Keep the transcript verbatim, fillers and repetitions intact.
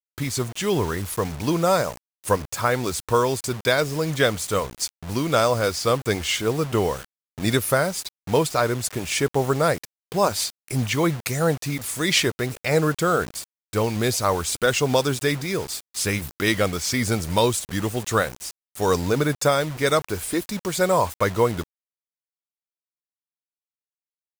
piece of jewelry from Blue Nile. From timeless pearls to dazzling gemstones, Blue Nile has something she'll adore. Need it fast? Most items can ship overnight. Plus, enjoy guaranteed free shipping and returns. Don't miss our special Mother's Day deals. Save big on the season's most beautiful trends. For a limited time, get up to fifty percent off by going to